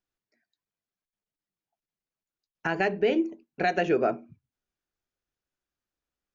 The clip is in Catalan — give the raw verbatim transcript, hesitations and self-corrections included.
A gat vell, rata jove.